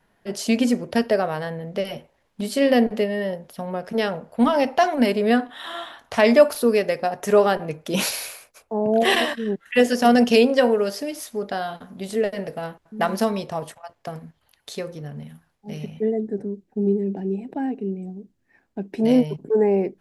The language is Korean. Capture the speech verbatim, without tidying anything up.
즐기지 못할 때가 많았는데 뉴질랜드는 정말 그냥 공항에 딱 내리면 달력 속에 내가 들어간 느낌. 어, 그래서 저는 개인적으로 스위스보다 뉴질랜드가 음, 남섬이 더 좋았던 기억이 나네요. 어, 네. 뉴질랜드도 고민을 많이 해봐야겠네요. 아, 비님 네. 덕분에